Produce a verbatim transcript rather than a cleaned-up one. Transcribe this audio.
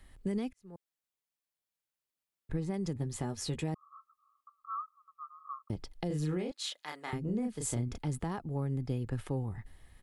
The next morning presented themselves to dress it as rich and magnificent as that worn the day before.